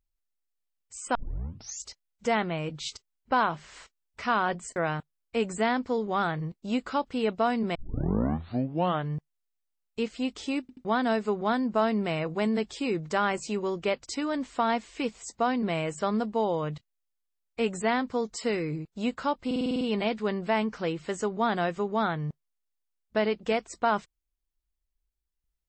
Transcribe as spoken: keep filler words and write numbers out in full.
Soft, damaged. Buff, cards. Example one, you copy a bone mare one. If you cube one over one bone mare when the cube dies, you will get two and five fifths bone mares on the board. Example two, you copy an Edwin Van Cleef as a one over one. But it gets buffed